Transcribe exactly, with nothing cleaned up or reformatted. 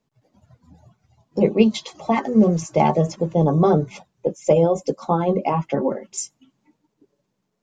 It reached platinum status within a month, but sales declined afterwards.